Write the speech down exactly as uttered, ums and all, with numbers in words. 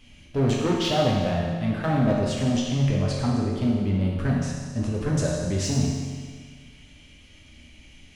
There was great shouting then, and crying that the strange champion must come to the king to be made prince, and to the princess to be seen.